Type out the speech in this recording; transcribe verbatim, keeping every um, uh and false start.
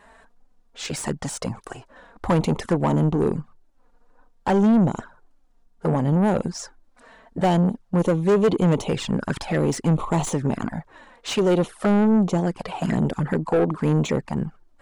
she said distinctly, pointing to the one in blue. Alima, the one in rose. Then, with a vivid imitation of Terry's impressive manner, she laid a firm, delicate hand on her gold-green jerkin.